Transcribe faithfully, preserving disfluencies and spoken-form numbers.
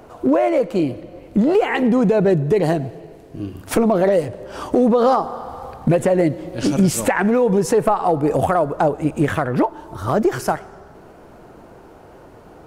ولكن اللي عنده دابا الدرهم في المغرب وبغى مثلا يستعملوه بصفه او باخرى او يخرجوا غادي يخسر.